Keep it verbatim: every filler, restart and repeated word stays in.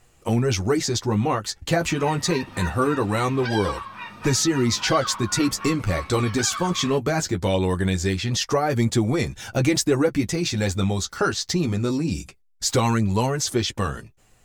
Owner's racist remarks captured on tape and heard around the world. The series charts the tape's impact on a dysfunctional basketball organization striving to win against their reputation as the most cursed team in the league. Starring Lawrence Fishburne.